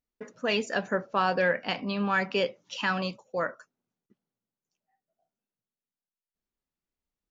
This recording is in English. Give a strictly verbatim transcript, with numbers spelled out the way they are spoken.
birthplace of her father at Newmarket, County Cork.